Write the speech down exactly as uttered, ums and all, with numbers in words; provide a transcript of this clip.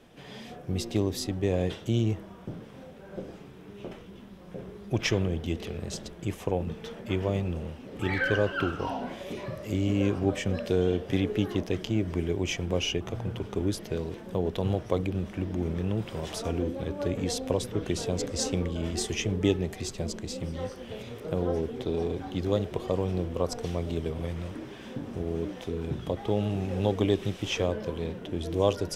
вместила в себя и ученую деятельность, и фронт, и войну, и литературу. И, в общем-то, перипетии такие были очень большие, как он только выстоял. Вот, он мог погибнуть в любую минуту абсолютно. Это из простой крестьянской семьи, из очень бедной крестьянской семьи. Вот, едва не похоронены в братской могиле войны. Вот, потом много лет не печатали, то есть дважды